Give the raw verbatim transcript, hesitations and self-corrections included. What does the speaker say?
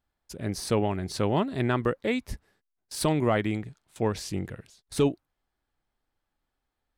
and so on and so on. And number eight, songwriting for singers. So